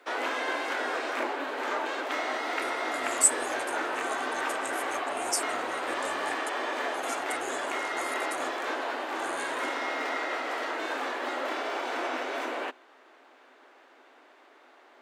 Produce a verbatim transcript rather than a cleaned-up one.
انا اقصد يعني كان الباك كده فريق كويس في الاول موجود جنبك، علشان كده لحقك يعني. آه،